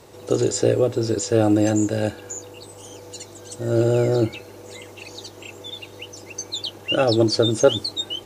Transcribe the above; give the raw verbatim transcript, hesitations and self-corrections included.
Does it say, what does it say on the end there? Uh, oh, one seven seven.